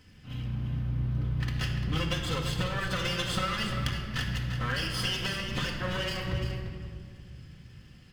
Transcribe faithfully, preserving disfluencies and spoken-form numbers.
Little bits of storage on either side. Our A C vent, microwave.